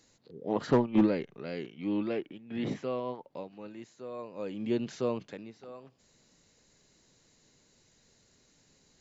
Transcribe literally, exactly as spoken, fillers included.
what song you like like you like English song or Malay song or Indian song Chinese song